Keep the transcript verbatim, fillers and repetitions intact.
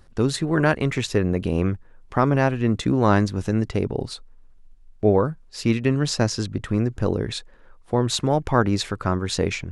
those who were not interested in the game promenaded in two lines within the tables, or, seated in recesses between the pillars, formed small parties for conversation.